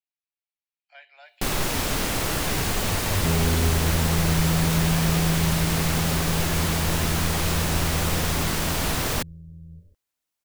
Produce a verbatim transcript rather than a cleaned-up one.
I'd like